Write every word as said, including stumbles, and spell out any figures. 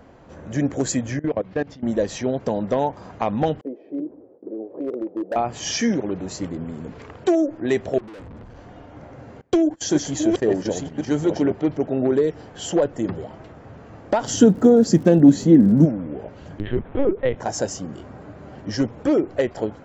d'une procédure d'intimidation tendant à m'empêcher d'ouvrir le débat sur le dossier des mines. Tous les problèmes, tout ce qui se fait aujourd'hui, je veux que le peuple congolais soit témoin. Parce que c'est un dossier lourd. Je peux être assassiné. Je peux être